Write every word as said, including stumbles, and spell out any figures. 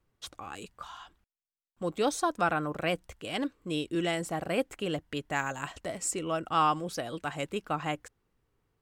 aikaa. Mutta jos sä oot varannut retken, niin yleensä retkille pitää lähteä silloin aamuselta heti kahdeksan.